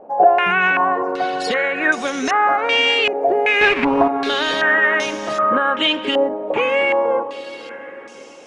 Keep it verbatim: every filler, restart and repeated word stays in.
Say you were made to be mine. Nothing could be